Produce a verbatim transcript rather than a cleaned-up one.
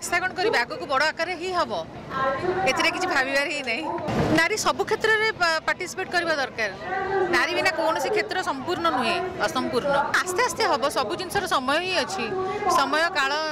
आशा कौन कर आगे बड़ आकार ही हम ए किसी भावार ही नहीं। नारी सब क्षेत्र में पार्टिसिपेट करवा दरकार। नारी बिना कौन सी क्षेत्र संपूर्ण नुहे असंपूर्ण। आस्ते आस्ते हम सब जिनसर समय ही अच्छी समय काल